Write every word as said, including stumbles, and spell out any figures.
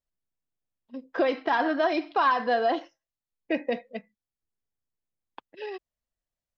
Coitada da ripada, né?